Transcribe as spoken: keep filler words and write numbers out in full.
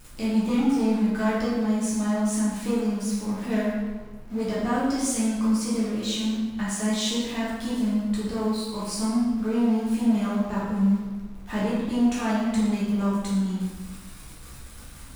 evidently regarded my smiles and feelings for her with about the same consideration as I should have given to those of some grimy female baboon, had it been trying to make love to me.